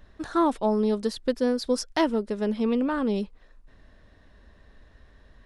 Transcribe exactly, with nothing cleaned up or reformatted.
Half only of this pittance was ever given him in money.